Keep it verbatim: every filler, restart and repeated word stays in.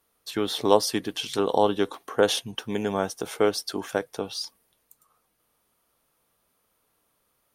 Use lossy digital audio compression to minimize the first two factors.